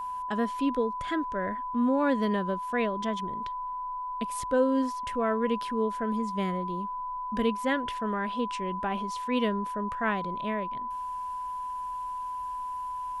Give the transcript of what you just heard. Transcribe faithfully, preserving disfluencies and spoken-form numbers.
of a feeble temper more than of a frail judgment, exposed to our ridicule from his vanity, but exempt from our hatred by his freedom from pride and arrogance.